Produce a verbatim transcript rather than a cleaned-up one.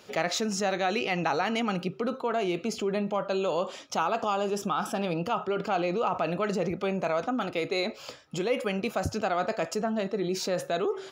Corrections జరగాలి. And అలానే మనకి ఇప్పుడు కూడా ఏపీ స్టూడెంట్ పోర్టల్లో చాలా కాలేజెస్ మార్క్స్ అనేవి ఇంకా అప్లోడ్ కాలేదు. ఆ పని కూడా జరిగిపోయిన తర్వాత మనకైతే జూలై ట్వంటీ ఫస్ట్ తర్వాత ఖచ్చితంగా అయితే రిలీజ్ చేస్తారు.